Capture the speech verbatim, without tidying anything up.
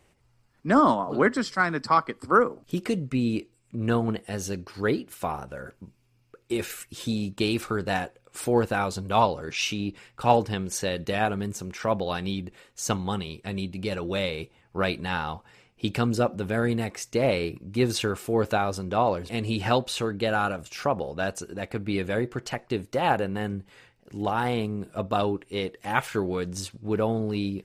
No, we're just trying to talk it through. He could be known as a great father if he gave her that four thousand dollars. She called him and said, Dad, I'm in some trouble. I need some money. I need to get away right now. He comes up the very next day, gives her four thousand dollars, and he helps her get out of trouble. That's that could be a very protective dad, and then lying about it afterwards would only